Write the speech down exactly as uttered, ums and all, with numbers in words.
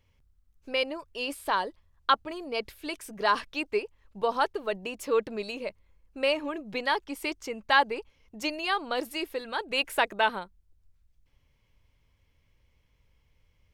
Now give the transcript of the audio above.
ਮੈਨੂੰ ਇਸ ਸਾਲ ਆਪਣੀ ਨੈੱਟਫ਼ਲਿਕਸ ਗ੍ਰਾਹਕੀ 'ਤੇ ਬਹੁਤ ਵੱਡੀ ਛੋਟ ਮਿਲੀ ਹੈ। ਮੈਂ ਹੁਣ ਬਿਨਾਂ ਕਿਸੇ ਚਿੰਤਾ ਦੇ ਜਿੰਨੀਆਂ ਮਰਜ਼ੀ ਫ਼ਿਲਮਾਂ ਦੇਖ ਸਕਦਾ ਹਾਂ।